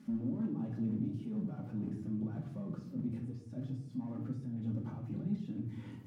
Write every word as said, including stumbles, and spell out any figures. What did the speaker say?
more likely to be killed by police than black folks, but because it's such a smaller percentage of the population,